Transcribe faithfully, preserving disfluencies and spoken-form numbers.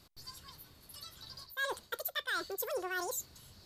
Салют, а ты что такая? Ничего не говоришь?